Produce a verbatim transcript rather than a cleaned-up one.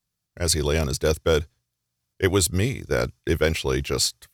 as he lay on his deathbed, it was me that eventually just